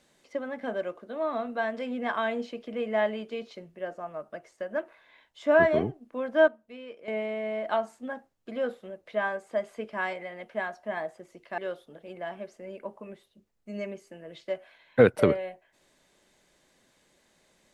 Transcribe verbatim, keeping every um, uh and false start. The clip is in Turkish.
Kitabına kadar okudum ama bence yine aynı şekilde ilerleyeceği için biraz anlatmak istedim. Hı hı. Şöyle burada bir e, aslında biliyorsunuz prenses hikayelerini, prens prenses hikaye biliyorsundur. İlla hepsini okumuşsun, dinlemişsindir işte. Evet tabii. E,